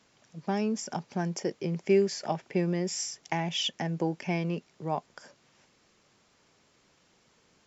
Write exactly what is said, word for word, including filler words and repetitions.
vines are planted in fields of pumice ash and volcanic rock